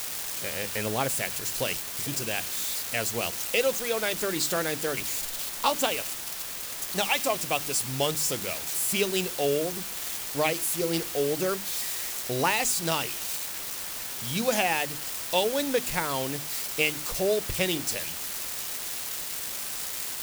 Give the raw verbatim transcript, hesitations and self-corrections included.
And a lot of factors play into that as well. eight oh three oh nine thirty, star nine thirty. I'll tell you. Now, I talked about this months ago. Feeling old, right? Feeling older. Last night, you had Owen McCown and Cole Pennington